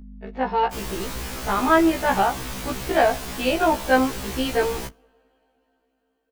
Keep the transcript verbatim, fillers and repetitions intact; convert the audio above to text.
अर्थः इति सामान्यतः कुत्र केनोक्तम् इतीदम्